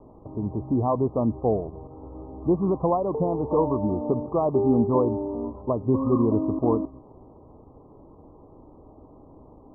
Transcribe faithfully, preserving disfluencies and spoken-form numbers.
to see how this unfolds. This is a Kaleido Canvas overview. Subscribe if you enjoyed, like this video to support